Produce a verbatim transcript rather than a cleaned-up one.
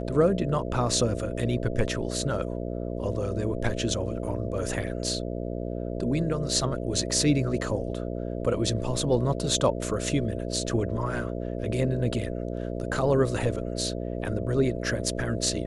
The road did not pass over any perpetual snow, although there were patches of it on both hands. The wind on the summit was exceedingly cold, but it was impossible not to stop for a few minutes to admire, again and again, the colour of the heavens and the brilliant transparency